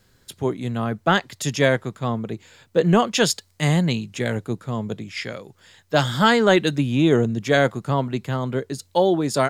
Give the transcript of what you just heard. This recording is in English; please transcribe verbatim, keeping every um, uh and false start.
transport you now back to Jericho Comedy, but not just any Jericho Comedy show. The highlight of the year in the Jericho Comedy calendar is always our